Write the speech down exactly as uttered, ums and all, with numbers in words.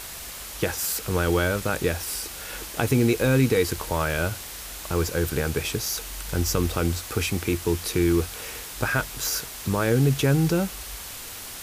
Yes, am I aware of that? Yes. I think in the early days of choir, I was overly ambitious and sometimes pushing people to perhaps my own agenda.